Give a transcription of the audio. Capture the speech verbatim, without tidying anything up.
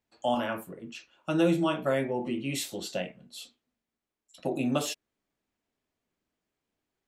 on average, and those might very well be useful statements. But we must